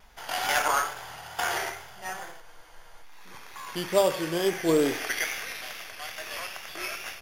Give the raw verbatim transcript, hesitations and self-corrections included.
Never. Never. Can you tell us your name, please?